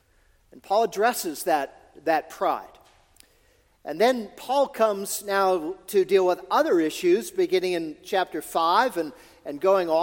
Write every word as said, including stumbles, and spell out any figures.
And Paul addresses that, that pride. And then Paul comes now to deal with other issues, beginning in chapter five and, and going on.